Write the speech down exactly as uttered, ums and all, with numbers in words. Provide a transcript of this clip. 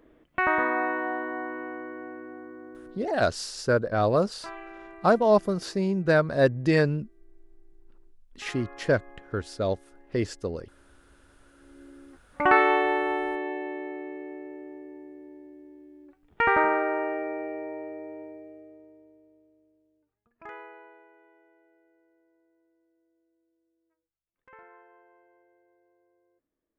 "Yes," said Alice. "I've often seen them at din—" She checked herself hastily.